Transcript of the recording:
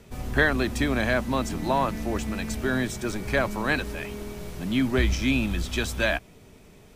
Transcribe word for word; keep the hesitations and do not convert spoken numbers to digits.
Apparently two and a half months of law enforcement experience doesn't count for anything. The new regime is just that.